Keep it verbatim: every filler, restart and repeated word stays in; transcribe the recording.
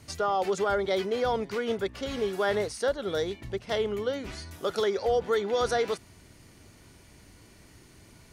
Star was wearing a neon green bikini when it suddenly became loose. Luckily, Aubrey was able to